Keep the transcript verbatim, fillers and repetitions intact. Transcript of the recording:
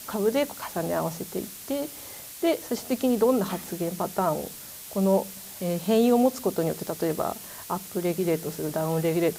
株で重ね合わせていって、で最終的にどんな発言パターンをこの変異を持つことによって、例えばアップレギュレートする、ダウンレギュレート